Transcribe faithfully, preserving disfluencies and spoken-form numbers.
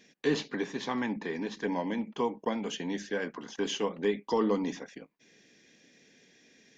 Es precisamente en este momento cuando se inicia el proceso de colonización.